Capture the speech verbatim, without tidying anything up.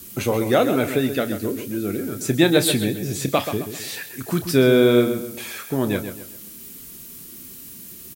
Je regarde McFly et Carlito, je suis désolé. C'est bien de l'assumer, c'est parfait. Écoute, euh, comment dire ?